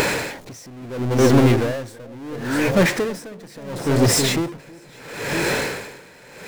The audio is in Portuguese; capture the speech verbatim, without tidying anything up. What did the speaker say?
que se liga ali no mesmo universo ali. Eu acho interessante assim, umas coisas desse tipo.